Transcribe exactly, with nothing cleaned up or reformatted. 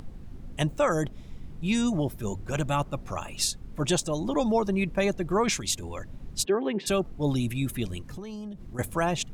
And third, you will feel good about the price. For just a little more than you'd pay at the grocery store, Sterling Soap will leave you feeling clean, refreshed,